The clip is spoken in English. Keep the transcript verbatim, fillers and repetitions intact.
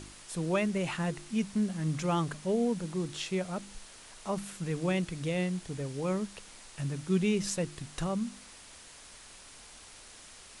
So when they had eaten and drunk all the good cheer up, off they went again to their work, and the goody said to Tom,